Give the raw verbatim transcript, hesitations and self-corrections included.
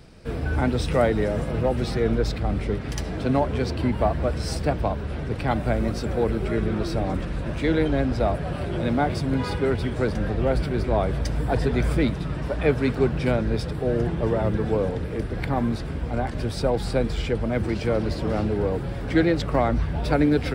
And Australia, obviously in this country, to not just keep up, but to step up the campaign in support of Julian Assange. If Julian ends up in a maximum security prison for the rest of his life, that's a defeat for every good journalist all around the world. It becomes an act of self-censorship on every journalist around the world. Julian's crime, telling the truth.